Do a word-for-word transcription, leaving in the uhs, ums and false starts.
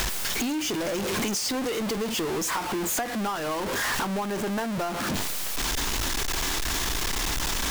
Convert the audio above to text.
Usually, these two other individuals have been Fred Nile and one other member.